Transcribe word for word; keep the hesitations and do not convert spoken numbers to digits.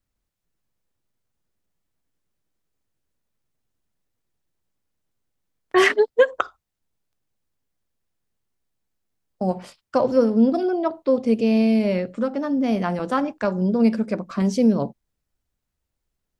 어, 그러니까 우선 운동 능력도 되게 부럽긴 한데 난 여자니까 운동에 그렇게 막 관심은 없.